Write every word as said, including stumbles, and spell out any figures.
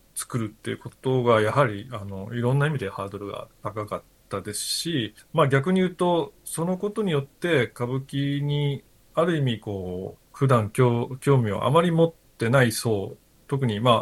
作るっていうことがやはりあのいろんな意味でハードルが高かったですし、まあ、逆に言うとそのことによって歌舞伎にある意味こう普段興味をあまり持ってない層、特にま